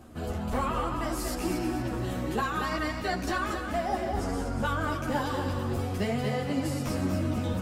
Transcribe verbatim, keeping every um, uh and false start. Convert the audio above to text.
Promise keep light in the darkness, my God, there is